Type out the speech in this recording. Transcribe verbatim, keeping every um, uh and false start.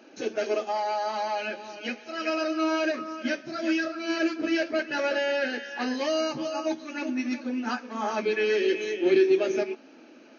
വിശുദ്ധ ഖുർആൻ എത്ര വളർന്നാലും എത്ര ഉയർന്നാലും പ്രിയപ്പെട്ടവരെ, അല്ലാഹു നമുക്ക് തന്നിരിക്കുന്ന ആത്മാവിനെ ഒരു ദിവസം